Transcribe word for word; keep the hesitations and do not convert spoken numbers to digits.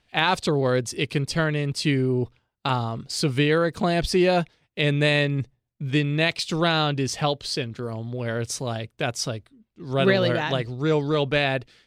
afterwards, it can turn into um, severe eclampsia, and then the next round is HELLP syndrome, where it's like that's like red really alert, bad. like real, real bad.